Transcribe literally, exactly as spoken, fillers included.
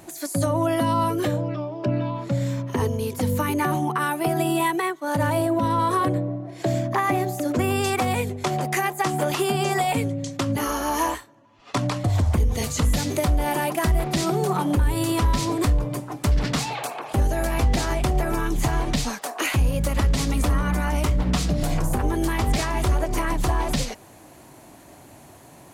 For so long, I need to find out who I really am and what I want. I am still bleeding, the cuts are still healing. Nah, and that's just something that I gotta do on my own. You're the right guy at the wrong time. Fuck, I hate that our timing's not right. Summer night skies, how the time flies.